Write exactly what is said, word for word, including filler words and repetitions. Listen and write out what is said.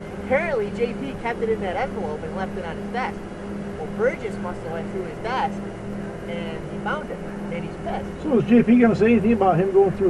Apparently, J P kept it in that envelope and left it on his desk. Well, Burgess must have went through his desk, and he found it, and he's pissed. So is J P going to say anything about him going through